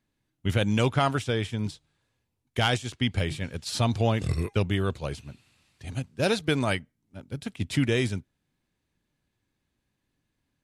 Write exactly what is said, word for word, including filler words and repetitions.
We've had no conversations. Guys, just be patient. At some point, there'll be a replacement. Damn it. That has been like, that took you two days and